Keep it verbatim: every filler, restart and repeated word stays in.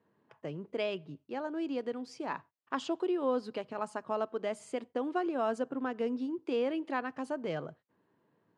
entregue e ela não iria denunciar. Achou curioso que aquela sacola pudesse ser tão valiosa para uma gangue inteira entrar na casa dela.